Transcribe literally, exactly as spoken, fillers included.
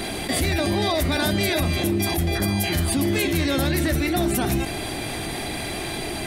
Cielo Hugo para mí, su Piti de Odalise Espinosa.